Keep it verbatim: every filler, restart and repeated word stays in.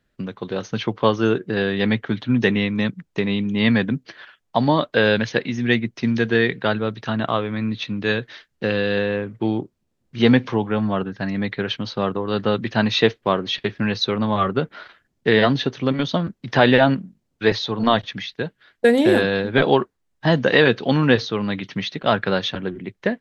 kalıyor. Aslında çok fazla e, yemek kültürünü deneyimle, deneyimleyemedim. Ama e, mesela İzmir'e gittiğimde de galiba bir tane A V M'nin içinde e, bu yemek programı vardı. Bir tane yemek yarışması vardı. Orada da bir tane şef vardı. Şefin restoranı vardı. E, yanlış hatırlamıyorsam İtalyan restoranı açmıştı. E, Deneyim. ve or he, da- evet onun restoranına gitmiştik arkadaşlarla birlikte.